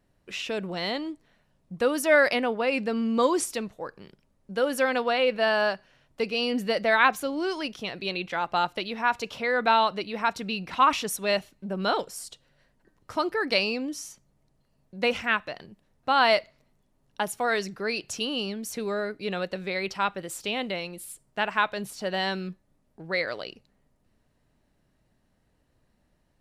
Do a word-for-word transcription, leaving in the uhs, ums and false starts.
should win, those are in a way the most important. Those are in a way the the games that there absolutely can't be any drop off, that you have to care about, that you have to be cautious with the most. Clunker games, they happen. But as far as great teams who are, you know, at the very top of the standings, that happens to them rarely.